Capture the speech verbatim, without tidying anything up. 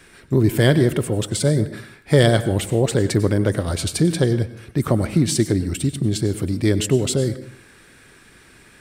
Nu er vi færdige efterforske sagen. Her er vores forslag til, hvordan der kan rejses tiltale. Det kommer helt sikkert i Justitsministeriet, fordi det er en stor sag.